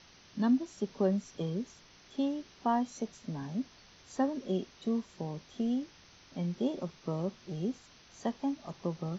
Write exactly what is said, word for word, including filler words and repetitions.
Number sequence is T five six nine seven eight two four T and date of birth is second October